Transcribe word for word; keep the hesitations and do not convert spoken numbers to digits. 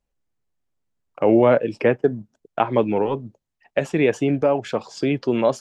هو الكاتب احمد مراد. آسر ياسين بقى وشخصيته ان